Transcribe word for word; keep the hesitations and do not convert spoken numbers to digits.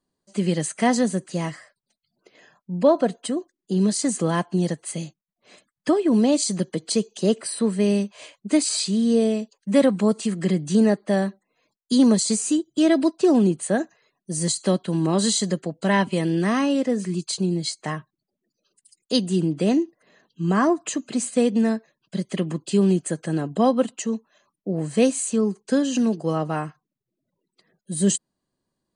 Ще ви разкажа за тях. Бобърчо имаше златни ръце. Той умееше да пече кексове, да шие, да работи в градината. Имаше си и работилница, защото можеше да поправя най-различни неща. Един ден Малчо приседна пред работилницата на Бобърчо, увесил тъжно глава. Защо